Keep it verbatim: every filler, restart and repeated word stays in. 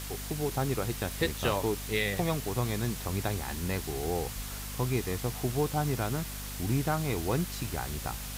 후보 단일화 했지 않습니까? 했죠. 또 예. 통영 고성에는 정의당이 안 내고 거기에 대해서 후보 단일화는 우리 당의 원칙이 아니다.